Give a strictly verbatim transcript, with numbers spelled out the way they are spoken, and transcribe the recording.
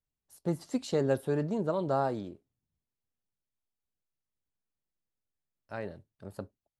Spesifik şeyler söylediğin zaman daha iyi. Aynen. Mesela